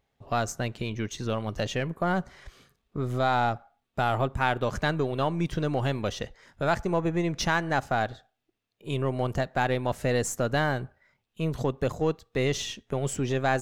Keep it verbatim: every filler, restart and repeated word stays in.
ها هستن که اینجور چیزها رو منتشر میکنن و به هر حال پرداختن به اونا میتونه مهم باشه و وقتی ما ببینیم چند نفر این رو منت... برای ما فرستادن، این خود به خود بهش به اون سوژه وزن